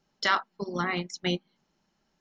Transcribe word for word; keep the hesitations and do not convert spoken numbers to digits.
Doubtful lines made